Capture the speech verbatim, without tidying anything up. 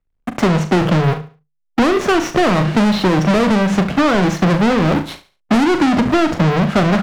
Captain speaking. Once our staff finishes loading supplies for the voyage, we will be departing from the